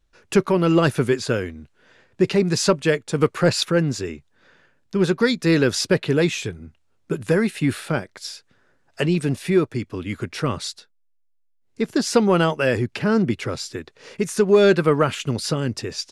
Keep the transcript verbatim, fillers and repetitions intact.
took on a life of its own, became the subject of a press frenzy. There was a great deal of speculation, but very few facts, and even fewer people you could trust. If there's someone out there who can be trusted, it's the word of a rational scientist,